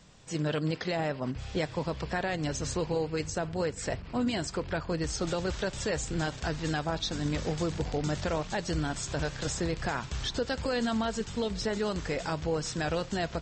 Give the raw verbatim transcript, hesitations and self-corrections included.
Владимиром Некляевым. Якого покарання заслуговують забойцы. У Менску проходит судовый процесс над обвинуваченными у выбуху у метро одиннадцатого красавіка. Что такое намазать лоб зеленкой або смяротное покарання?